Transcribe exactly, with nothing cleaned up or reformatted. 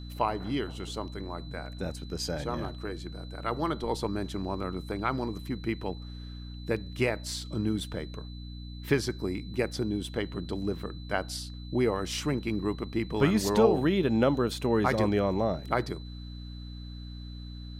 five years or something like that. That's what they say. So I'm yeah. not crazy about that. I wanted to also mention one other thing. I'm one of the few people that gets a newspaper, physically gets a newspaper delivered. That's we are a shrinking group of people. But you still all, read a number of stories on the online. I do.